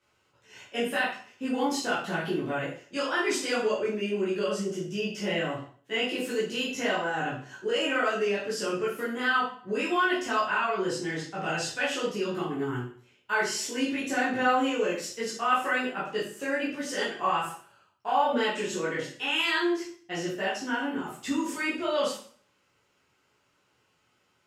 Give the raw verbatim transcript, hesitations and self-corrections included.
In fact, he won't stop talking about it. You'll understand what we mean when he goes into detail. Thank you for the detail, Adam. Later on the episode, but for now, we want to tell our listeners about a special deal going on. Our Sleepy Time Pal Helix is offering up to thirty percent off all mattress orders, and, as if that's not enough, two free pillows